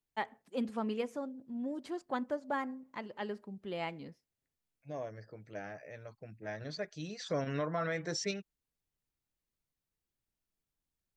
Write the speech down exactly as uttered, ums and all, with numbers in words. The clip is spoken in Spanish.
Ah, ¿en tu familia son muchos? ¿Cuántos van a, a los cumpleaños? No, en mis cumplea- en los cumpleaños aquí son normalmente cinco.